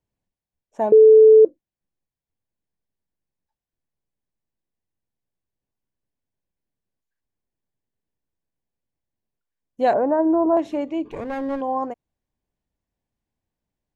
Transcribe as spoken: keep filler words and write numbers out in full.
Sen ya önemli olan şey değil ki. Önemli olan o an